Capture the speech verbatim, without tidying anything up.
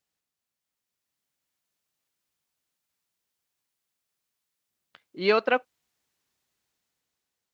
E outra